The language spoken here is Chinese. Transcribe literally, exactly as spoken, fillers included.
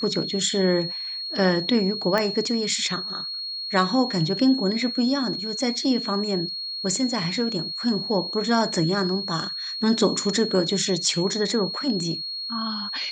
不久，就是呃，对于国外一个就业市场啊，然后感觉跟国内是不一样的，就是在这一方面，我现在还是有点困惑，不知道怎样能把能走出这个就是求职的这个困境。啊，